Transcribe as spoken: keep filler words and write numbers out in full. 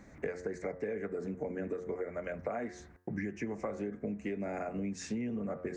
esta estratégia das encomendas governamentais, o objetivo é fazer com que na, no ensino, na pesquisa,